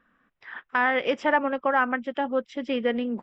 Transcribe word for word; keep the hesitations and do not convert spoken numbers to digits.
আর এছাড়া মনে করো আমার যেটা হচ্ছে যে ইদানিং